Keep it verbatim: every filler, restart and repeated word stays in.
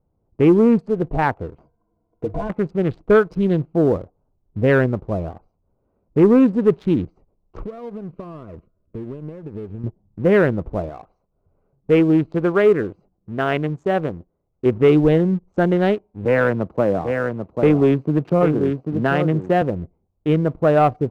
They lose to the Packers. The Packers finished thirteen and four. They're in the playoffs. They lose to the Chiefs, twelve and five. They win their division. They're in the playoffs. They lose to the Raiders, nine and seven. If they win Sunday night, they're in the playoffs. They're in the playoffs. They lose to the Chargers, lose to the nine Chargers. and seven. In the playoffs if